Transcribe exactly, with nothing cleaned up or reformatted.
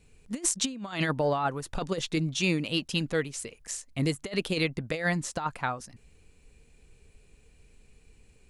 This G minor ballade was published in June eighteen thirty-six and is dedicated to Baron Stockhausen.